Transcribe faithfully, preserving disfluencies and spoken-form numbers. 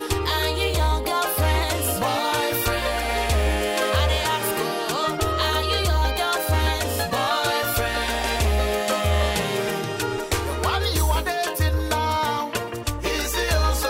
Are you your girlfriend's boyfriend? I dey ask you, are you your girlfriend's boyfriend? The one you are dating now, is he also